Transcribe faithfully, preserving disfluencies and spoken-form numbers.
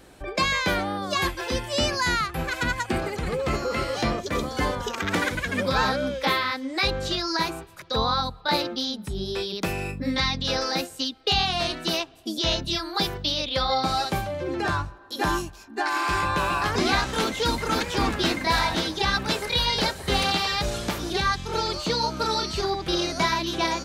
Да, я победила! Гонка началась, кто победит? На велосипеде едем мы вперед. Да, да, да. Я кручу, кручу педали, я быстрее всех. Я кручу, кручу педали, я